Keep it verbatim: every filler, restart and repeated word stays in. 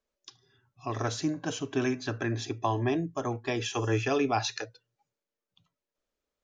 El recinte s'utilitza principalment per a hoquei sobre gel i bàsquet.